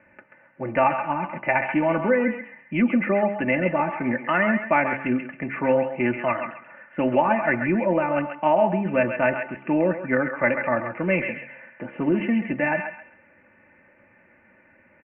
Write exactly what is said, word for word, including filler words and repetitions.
When Doc Ock attacks you on a bridge, you control the nanobots from your Iron Spider suit to control his arms. So why are you allowing all these websites to store your credit card information? The solution to that